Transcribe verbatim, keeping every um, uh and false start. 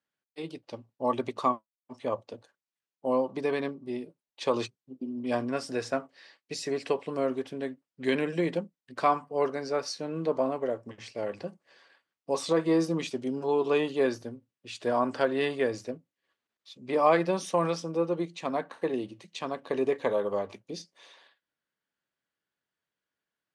Şeye gittim, orada bir kamp yaptık. O bir de benim bir çalıştığım, yani, nasıl desem, bir sivil toplum örgütünde gönüllüydüm. Kamp organizasyonunu da bana bırakmışlardı. O sıra gezdim, işte, bir Muğla'yı gezdim, işte, Antalya'yı gezdim. Ş bir aydan sonrasında da bir Çanakkale'ye gittik. Çanakkale'de karar verdik biz.